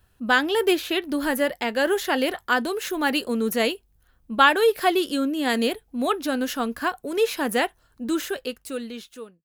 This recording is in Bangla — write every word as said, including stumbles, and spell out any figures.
বাংলাদেশের দুহাজার এগারো সালের আদমশুমারি অনুযায়ী বাড়ৈখালী ইউনিয়নের মোট জনসংখ্যা ঊনিশ হাজার, দুশো একচল্লিশ জন।